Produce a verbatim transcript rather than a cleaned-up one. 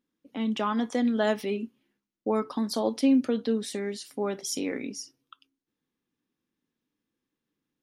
and Jonathan Levy were consulting producers for the series.